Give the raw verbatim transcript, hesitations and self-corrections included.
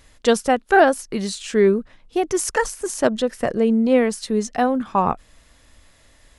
Just at first, it is true, he had discussed the subjects that lay nearest to his own heart.